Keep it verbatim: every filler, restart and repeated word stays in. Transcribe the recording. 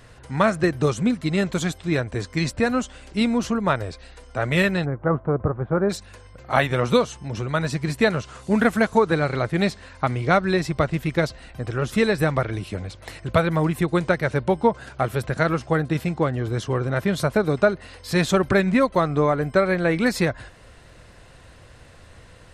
más de dos mil quinientos estudiantes cristianos y musulmanes. También en el claustro de profesores hay de los dos, musulmanes y cristianos, un reflejo de las relaciones amigables y pacíficas entre los fieles de ambas religiones. El padre Mauricio cuenta que hace poco, al festejar los cuarenta y cinco años de su ordenación sacerdotal, se sorprendió cuando, al entrar en la iglesia,